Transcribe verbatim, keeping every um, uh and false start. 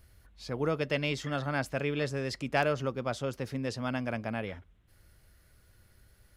Seguro que tenéis unas ganas terribles de desquitaros lo que pasó este fin de semana en Gran Canaria.